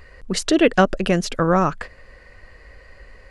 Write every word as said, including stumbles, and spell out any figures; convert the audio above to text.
We stood it up against a rock.